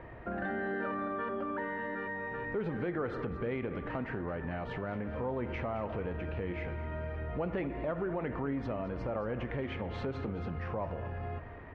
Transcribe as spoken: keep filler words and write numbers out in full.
There's a vigorous debate in the country right now surrounding early childhood education. One thing everyone agrees on is that our educational system is in trouble.